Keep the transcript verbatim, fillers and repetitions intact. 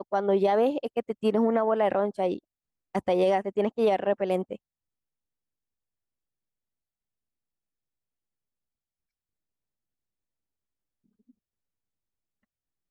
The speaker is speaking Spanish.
Cuando ya ves es que te tienes una bola de roncha y hasta llegas, te tienes que llevar repelente.